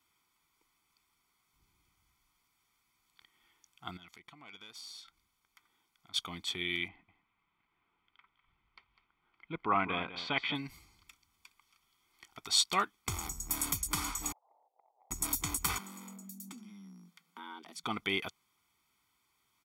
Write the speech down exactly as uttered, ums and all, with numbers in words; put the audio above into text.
And then if we come out of this, that's going to loop around a section at the start. And it's going to be a